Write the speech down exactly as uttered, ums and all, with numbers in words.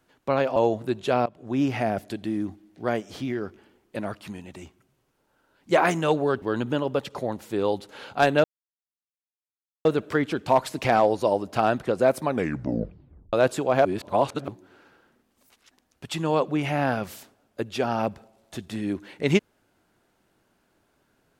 but I owe the job we have to do right here in our community. Yeah, I know we're, we're in the middle of a bunch of cornfields. I know the preacher talks to cows all the time because that's my neighbor. That's who I have. But you know what? We have a job to do. And he